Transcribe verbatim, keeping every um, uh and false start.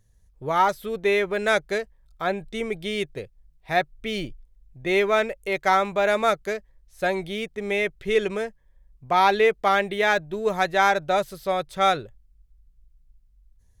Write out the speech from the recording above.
वासुदेवनक अन्तिम गीत 'हैप्पी' देवन एकाम्बरमक सङ्गीतमे फिल्म बाले पाण्डिया दू हजार दस सँ छल।